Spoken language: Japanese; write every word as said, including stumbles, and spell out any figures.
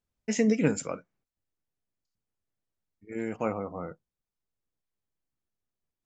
対戦できるんですか、あれ？ええ、はいはいはい。